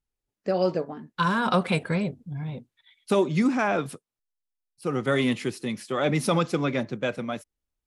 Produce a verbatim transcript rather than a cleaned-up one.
the older one. Ah, okay, great. All right. So you have sort of a very interesting story. I mean, somewhat similar again to Beth and myself.